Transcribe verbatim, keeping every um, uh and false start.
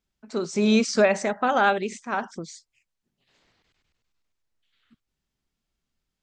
Status, isso, essa é a palavra, status.